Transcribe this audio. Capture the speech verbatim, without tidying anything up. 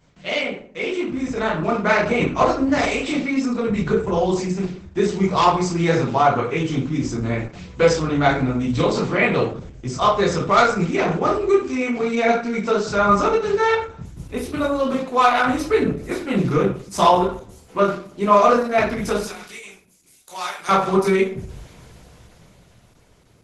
And A J Peterson had one bad game. Other than that, A J Peterson's going to be good for the whole season. This week, obviously, he has a bye, but A J Peterson, man, best running back in the league. Joseph Randle is up there. Surprisingly, he had one good game where he had three touchdowns. Other than that, it's been a little bit quiet. I mean, it's been it's been good, solid. But, you know, other than that three touchdown game, quiet, not Forte.